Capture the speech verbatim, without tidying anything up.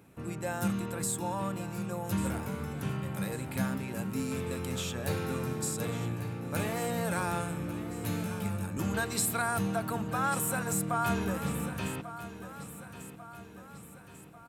Guidarti tra i suoni di Londra, mentre ricami la vita che hai scelto. Sembrerà che una luna distratta comparsa alle spalle